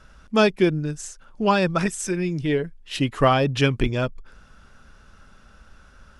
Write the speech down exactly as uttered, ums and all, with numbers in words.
My goodness, why am I sitting here?" she cried, jumping up.